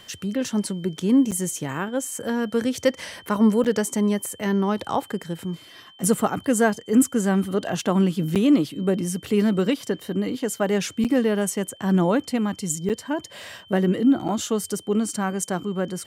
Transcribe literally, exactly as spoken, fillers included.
Spiegel schon zu Beginn dieses Jahres äh, berichtet. Warum wurde das denn jetzt erneut aufgegriffen? Also vorab gesagt, insgesamt wird erstaunlich wenig über diese Pläne berichtet, finde ich. Es war der Spiegel, der das jetzt erneut thematisiert hat, weil im Innenausschuss des Bundestages darüber diskutiert